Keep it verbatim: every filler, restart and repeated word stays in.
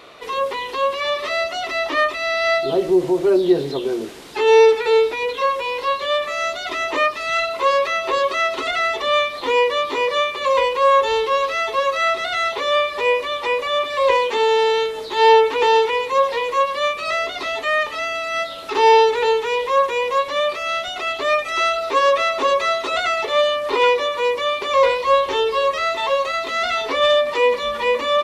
来不不分别是什么的。